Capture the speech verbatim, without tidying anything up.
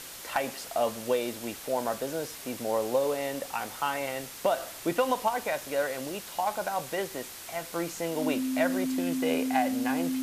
types of ways we form our business. He's more low end, I'm high end. But we film a podcast together and we talk about business every single week, every Tuesday at nine p m